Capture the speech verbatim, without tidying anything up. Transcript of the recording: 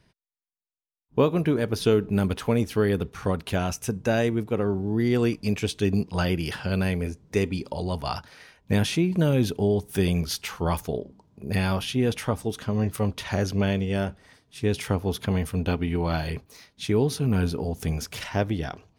Welcome to episode number twenty-three of the podcast. Today we've got a really interesting lady. Her name is Debbie Oliver. Now she knows all things truffle. Now she has truffles coming from Tasmania. She has truffles coming from W A. She also knows all things caviar.